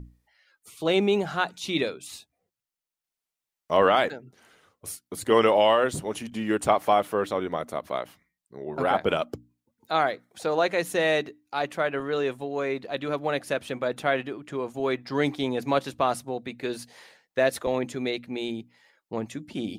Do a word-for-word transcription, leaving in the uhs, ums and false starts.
Flaming Hot Cheetos. All right. Let's, let's go into ours. Why don't you do your top five first? I'll do my top five. And we'll okay. wrap it up. All right. So like I said, I try to really avoid – I do have one exception, but I try to do, to avoid drinking as much as possible because that's going to make me want to pee.